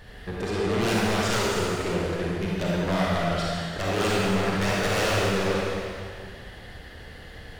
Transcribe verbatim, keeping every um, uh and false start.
Että se on nimenomaan seutukilometrin mittainen maakannas. Tämä on jossain mukaan meidän rajoilla.